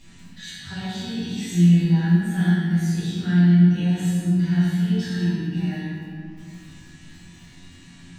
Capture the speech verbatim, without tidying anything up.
Spreche ich sehr langsam, bis ich meinen ersten Kaffee trinke.